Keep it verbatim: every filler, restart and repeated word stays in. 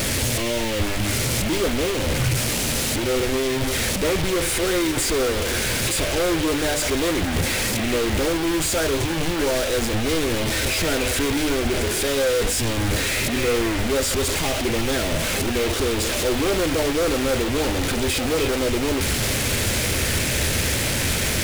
um, be a man. You know what I mean? Don't be afraid to to own your masculinity. You know, don't lose sight of who you are as a man, trying to fit in with the fads and, you know, what's what's popular now. You know, because a woman don't want another woman, because if she wanted another woman,